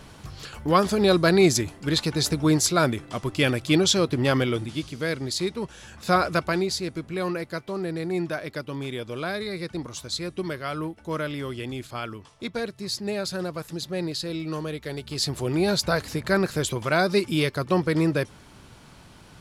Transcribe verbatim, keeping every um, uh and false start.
Ο Άνθονι Αλμπανίζη βρίσκεται στην Κουίνσλανδη. Από εκεί ανακοίνωσε ότι μια μελλοντική κυβέρνησή του θα δαπανίσει επιπλέον εκατόν ενενήντα εκατομμύρια δολάρια για την προστασία του μεγάλου κοραλιογενή υφάλου. Υπέρ της νέας αναβαθμισμένης ελληνο-αμερικανικής συμφωνίας τάχθηκαν χθες το βράδυ οι εκατόν πενήντα